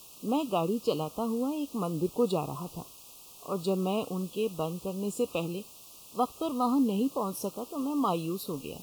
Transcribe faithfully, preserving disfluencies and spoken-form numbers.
मैं गाड़ी चलाता हुआ एक मंदिर को जा रहा था और जब मैं उनके बंद करने से पहले वक्त पर वहाँ नहीं पहुँच सका तो मैं मायूस हो गया।